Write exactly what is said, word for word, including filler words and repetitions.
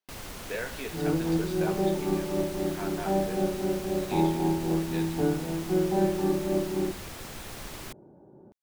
There he attempted to establish union contact with Asian for his